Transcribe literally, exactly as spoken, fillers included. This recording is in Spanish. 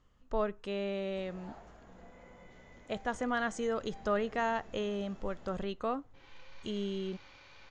porque esta semana ha sido histórica en Puerto Rico y